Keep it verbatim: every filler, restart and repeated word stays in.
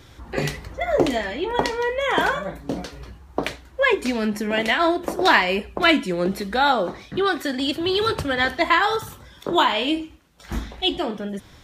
Jojo, you want to run out? Why do you want to run out? Why? Why do you want to go? You want to leave me? You want to run out the house? Why? I don't understand.